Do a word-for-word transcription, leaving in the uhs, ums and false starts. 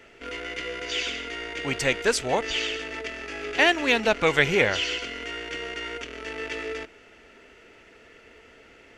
We take this warp, and we end up over here.